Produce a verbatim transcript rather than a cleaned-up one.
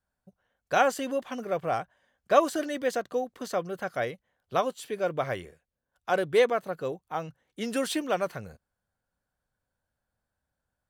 गासैबो फानग्राफ्रा गावसोरनि बेसादखौ फोसावनो थाखाय लाउडस्पिकार बाहायो आरो बे बाथ्राखौ आं इनजुरसिम लाना थाङो।